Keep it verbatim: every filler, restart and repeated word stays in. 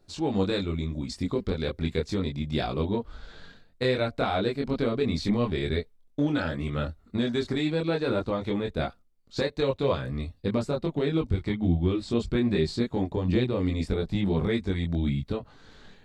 Il suo modello linguistico per le applicazioni di dialogo era tale che poteva benissimo avere un'anima. Nel descriverla gli ha dato anche un'età, sette otto anni. È bastato quello perché Google sospendesse con congedo amministrativo retribuito